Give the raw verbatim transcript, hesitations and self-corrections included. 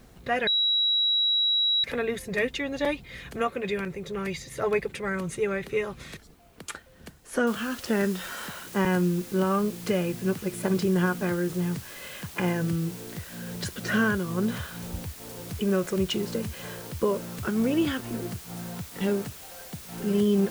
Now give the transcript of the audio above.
better. Kind of loosened out during the day. I'm not going to do anything tonight. I'll wake up tomorrow and see how I feel. So half ten, um, long day, been up like seventeen and a half hours now. Um, just put tan on, even though it's only Tuesday. But I'm really happy with how lean